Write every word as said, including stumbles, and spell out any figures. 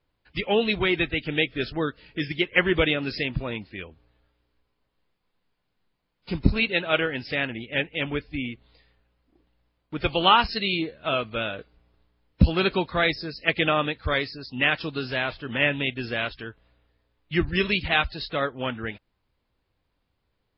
The only way that they can make this work is to get everybody on the same playing field. Complete and utter insanity. And, and with the with the velocity of uh, political crisis, economic crisis, natural disaster, man-made disaster, you really have to start wondering,